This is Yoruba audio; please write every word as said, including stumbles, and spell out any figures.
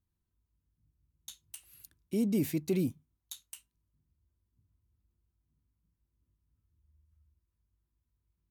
Eid-el-Fitri,